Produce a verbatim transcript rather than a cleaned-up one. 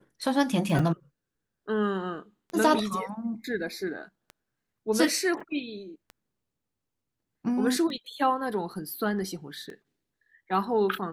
酸酸甜甜的嘛。嗯嗯，自家能理解。糖是的，是的，我们是会我们嗯是会挑那种很酸的西红柿，然后放